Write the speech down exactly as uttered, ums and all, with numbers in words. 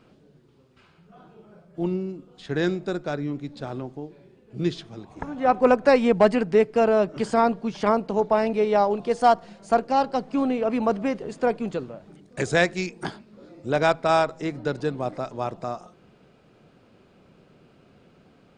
उन षड्यंत्रकारियों की चालों को निष्फल किया। जी, आपको लगता है ये बजट देखकर किसान कुछ शांत हो पाएंगे या उनके साथ सरकार का क्यों नहीं अभी मतभेद इस तरह क्यों चल रहा है? ऐसा है कि लगातार एक दर्जन वार्ता